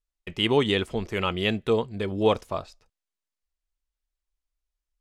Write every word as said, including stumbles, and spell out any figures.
objetivo y el funcionamiento de WordFast.